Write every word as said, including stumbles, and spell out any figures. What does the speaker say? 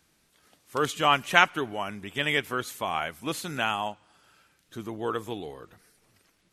First John chapter one, beginning at verse five. Listen now to the word of the Lord.